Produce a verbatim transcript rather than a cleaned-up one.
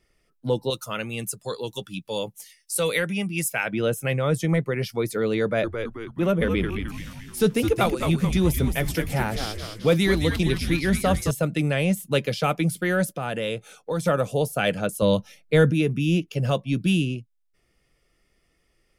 local economy and support local people. So Airbnb is fabulous. And I know I was doing my British voice earlier, but, but we love Airbnb. So think so about think what you could do with some extra cash, cash. Whether you're looking to treat yourself to something nice, like a shopping spree or a spa day, or start a whole side hustle, Airbnb can help you be